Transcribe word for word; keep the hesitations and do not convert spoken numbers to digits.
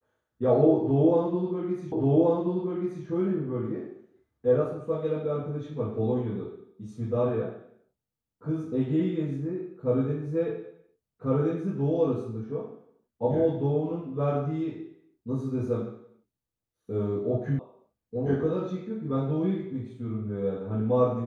Ya, o Doğu Anadolu bölgesi Doğu Anadolu bölgesi şöyle bir bölge. Erasmus'tan gelen bir arkadaşım var, Polonyalı. İsmi Darya. Kız Ege'yi gezdi. Karadeniz'e Karadeniz'le Doğu arasında şu an. Ama Evet. o Doğu'nun verdiği, nasıl desem, e, o kül onu o Evet. kadar çekiyor ki ben Doğu'ya gitmek istiyorum diyor yani. Hani Mardin